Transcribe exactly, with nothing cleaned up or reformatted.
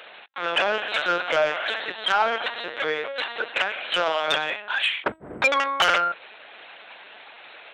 That's okay. It's hard to breathe, but that's alright.